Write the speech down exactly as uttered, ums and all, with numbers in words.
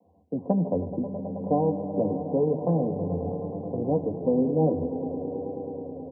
In some cases, clouds float very high in the air, and in others very low.